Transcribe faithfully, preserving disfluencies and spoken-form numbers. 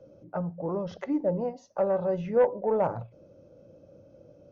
amb colors cridaners a la regió gular.